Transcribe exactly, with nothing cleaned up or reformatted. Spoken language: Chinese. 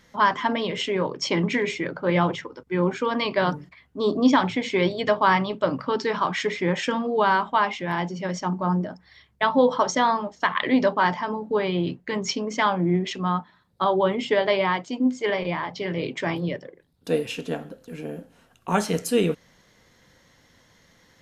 话，他们也是有前置学科要求的。比如说那个，嗯、你你想去学医的话，你本科最好是学生物啊、化学啊这些相关的。然后好像法律的话，他们会更倾向于什么呃文学类啊、经济类啊这类专业的人。对，是这样的，就是而且最有。